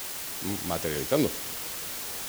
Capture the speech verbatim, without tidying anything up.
materializando.